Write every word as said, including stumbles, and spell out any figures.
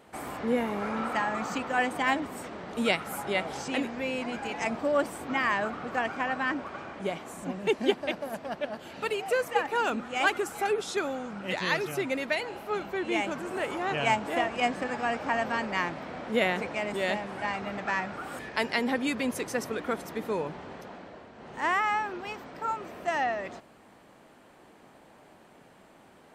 Yeah. So she got us out. Yes, yeah. She and really did. And of course now we've got a caravan. Yes. Yes. But it does become yes. like a social it outing, is, yeah. an event for, for people, yes. doesn't it? Yeah. Yeah. yeah. yeah. So, yeah, so they've got a caravan now. Yeah. To get us yeah. um, round and about. And, and have you been successful at Crufts before? Um, we've come third.